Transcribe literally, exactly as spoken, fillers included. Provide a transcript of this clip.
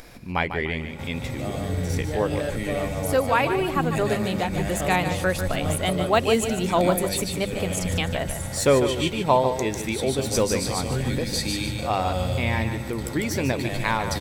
migrating into the state of Oregon. So why do we have a building named after this guy in the first place? And what is D D Hall? What's its significance to campus? So D D Hall is the oldest building on campus. Uh, and the reason that we have